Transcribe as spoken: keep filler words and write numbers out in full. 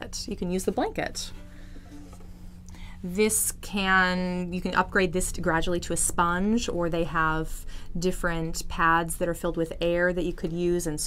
You can use the blanket. This can, you can upgrade this to gradually to a sponge, or they have different pads that are filled with air that you could use and